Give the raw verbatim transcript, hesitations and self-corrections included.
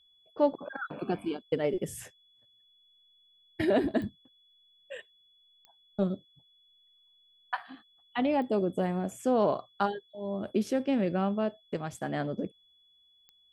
高校から部活やってないです。うん、ありがとうございます。そう、あの、一生懸命頑張ってましたね、あの時。